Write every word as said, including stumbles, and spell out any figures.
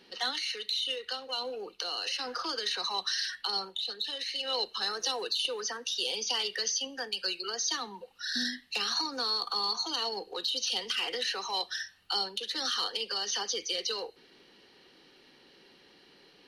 当时去钢管舞的上课的时候，嗯、呃，纯粹是因为我朋友叫我去，我想体验一下一个新的那个娱乐项目。嗯，然后呢，呃，后来我我去前台的时候，嗯、呃，就正好那个小姐姐就